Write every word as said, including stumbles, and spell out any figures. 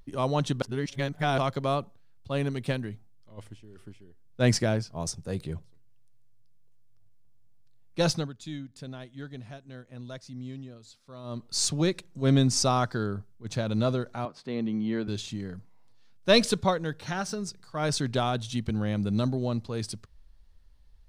I want you back there again to talk about playing at McKendree. Oh, for sure, for sure. Thanks, guys. Awesome. Thank you. Guest number two tonight, Jürgen Hetner and Lexi Munoz from Swick Women's Soccer, which had another outstanding year this year. Thanks to partner Cassens Chrysler Dodge Jeep and Ram, the number one place to